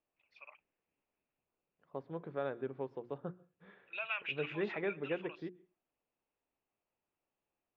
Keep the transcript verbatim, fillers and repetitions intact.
بصراحه. خلاص ممكن فعلا اديله فرصة بصراحة. لا لا مش دي بس في فرصه، حاجات اديله بجد فرصه. كتير.